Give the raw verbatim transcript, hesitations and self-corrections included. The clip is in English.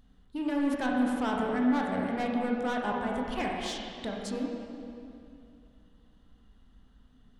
You know you've got no father or mother, and that you were brought up by the parish, don't you?